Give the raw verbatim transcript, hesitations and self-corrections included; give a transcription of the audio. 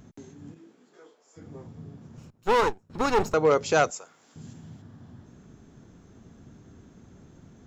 джой будем с тобой общаться